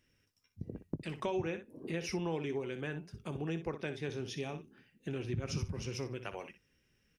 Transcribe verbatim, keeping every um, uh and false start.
El coure és un oligoelement amb una importància essencial en els diversos processos metabòlics.